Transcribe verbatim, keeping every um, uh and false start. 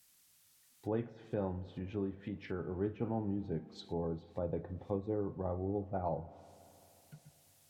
Blake's films usually feature original music scores by the composer Raoul Wal.